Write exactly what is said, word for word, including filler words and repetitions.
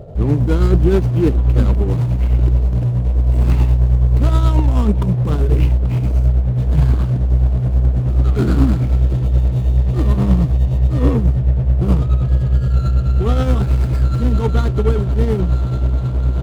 Don't die just yet, cowboy. Come on, compadre. Well, can't go back the way we came.